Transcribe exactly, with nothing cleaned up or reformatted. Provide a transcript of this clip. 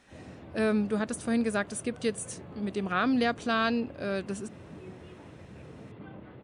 Ähm, du hattest vorhin gesagt, es gibt jetzt mit dem Rahmenlehrplan, äh, das ist